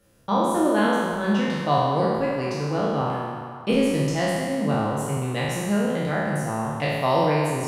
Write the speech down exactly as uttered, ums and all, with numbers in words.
Also allows the plunger to fall more quickly to the well bottom. It has been tested in wells in New Mexico and Arkansas at fall rates as